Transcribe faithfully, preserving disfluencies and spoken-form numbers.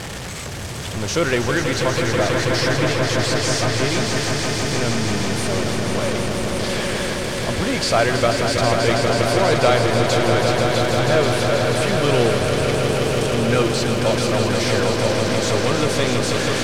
On the show today, we're going to be talking about contributing to society in a meaningful way. I'm pretty excited about this topic, but before I dive into it, I have a few little notes and thoughts that I want to share with all of you. So one of the things